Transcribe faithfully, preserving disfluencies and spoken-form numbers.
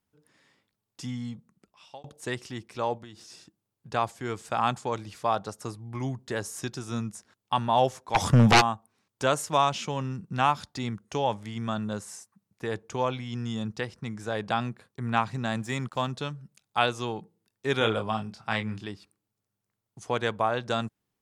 die hauptsächlich, glaube ich, dafür verantwortlich war, dass das Blut der Citizens am Aufkochen war. Das war schon nach dem Tor, wie man das der Torlinientechnik sei Dank im Nachhinein sehen konnte. Also irrelevant eigentlich. Bevor der Ball dann